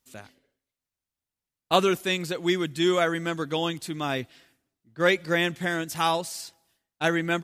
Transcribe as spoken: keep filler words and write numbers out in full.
that. Other things that we would do, I remember going to my great-grandparents' house. I remember